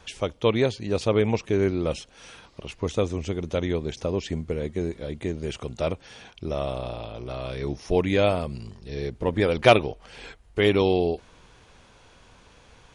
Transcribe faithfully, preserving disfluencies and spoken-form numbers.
factorias, y ya sabemos que las respuestas de un secretario de Estado siempre hay que hay que descontar la, la euforia eh, propia del cargo, pero